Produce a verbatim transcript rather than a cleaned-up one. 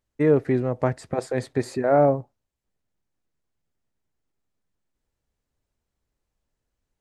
Eu fiz uma participação especial.